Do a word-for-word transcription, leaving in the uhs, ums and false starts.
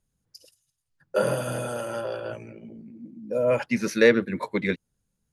Ähm, ach, dieses Label mit dem Krokodil.